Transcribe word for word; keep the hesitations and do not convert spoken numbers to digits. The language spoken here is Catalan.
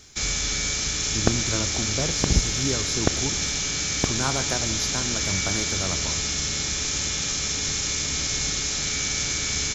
I mentre la conversa seguia el seu curs, sonava a cada instant la campaneta de la porta.